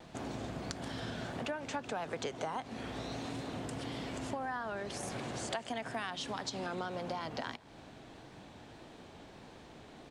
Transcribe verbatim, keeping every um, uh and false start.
A drunk truck driver did that. Four hours, stuck in a crash watching our mom and dad die.